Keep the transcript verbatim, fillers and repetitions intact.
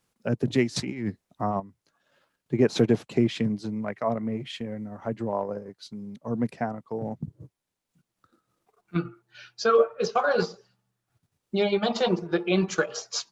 at the J C um, to get certifications in like automation or hydraulics and or mechanical. So as far as, you know, you mentioned the interests